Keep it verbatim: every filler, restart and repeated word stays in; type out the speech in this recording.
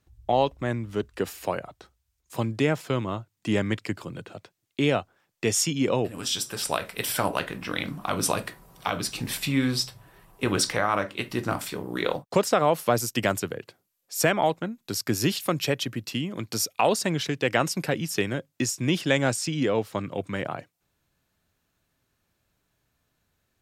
Altman wird gefeuert. Von der Firma, die er mitgegründet hat. Er, der C E O. It was just this like, it felt like a dream. I was like, I was confused. It was chaotic. It did not feel real. Kurz darauf weiß es die ganze Welt. Sam Altman, das Gesicht von ChatGPT und das Aushängeschild der ganzen K I-Szene, ist nicht länger C E O von OpenAI.